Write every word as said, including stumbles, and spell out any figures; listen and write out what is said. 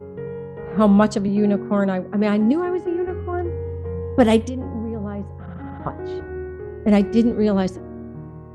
how much of a unicorn I, I mean, I knew I was a unicorn, but I didn't realize how much. And I didn't realize